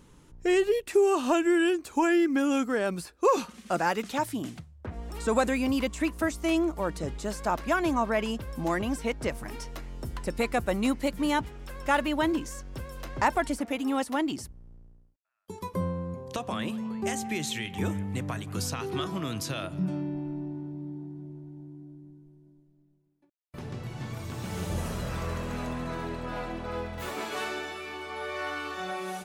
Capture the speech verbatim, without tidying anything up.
eighty to one hundred twenty milligrams whew, of added caffeine. So whether you need a treat first thing or to just stop yawning already, mornings hit different. To pick up a new pick-me-up, gotta be Wendy's. At participating U S Wendy's. तपाईं S B S radio नेपालीको साथमा हुनुहुन्छ।